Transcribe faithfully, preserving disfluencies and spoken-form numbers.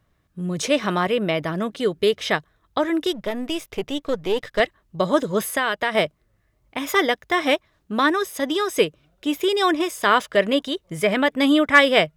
मुझे हमारे मैदानों की उपेक्षा और उनकी गंदी स्थिति को देखकर बहुत गुस्सा आता है। ऐसा लगता है मानो सदियों से किसी ने उन्हें साफ करने की ज़हमत नहीं उठाई है।